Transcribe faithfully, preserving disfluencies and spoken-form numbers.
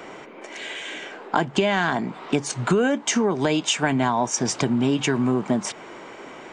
Again, it's good to relate your analysis to major movements